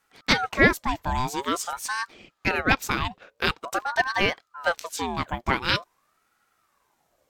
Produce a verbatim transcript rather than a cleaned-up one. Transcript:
and cross-play photos in our sensor and our website at w w w dot the kitchen network dot net.